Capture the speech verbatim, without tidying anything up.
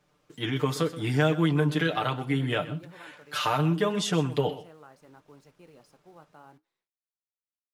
읽어서 이해하고 있는지를 알아보기 위한 강경 시험도